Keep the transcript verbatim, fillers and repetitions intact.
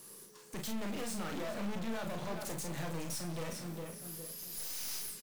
The kingdom is not yet, and we do have a hope that's in heaven someday, someday, someday.